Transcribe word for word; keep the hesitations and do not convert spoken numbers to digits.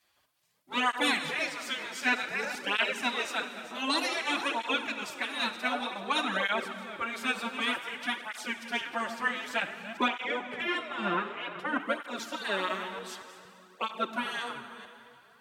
Matter of fact, Jesus even said in his time, he said, listen, a lot of you know how to look in the sky and tell what the weather is, but he says in Matthew chapter sixteen, verse three, he said, but you cannot interpret the signs of the time.